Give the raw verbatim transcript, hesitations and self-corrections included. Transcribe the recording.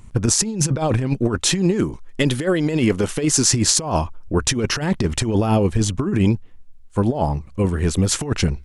But the scenes about him were too new, and very many of the faces he saw were too attractive to allow of his brooding for long over his misfortune.